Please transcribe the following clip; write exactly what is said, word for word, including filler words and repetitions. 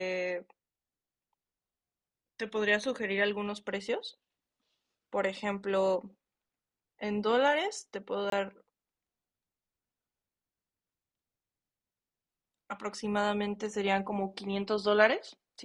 Eh, te podría sugerir algunos precios. Por ejemplo, en dólares te puedo dar aproximadamente serían como quinientos dólares.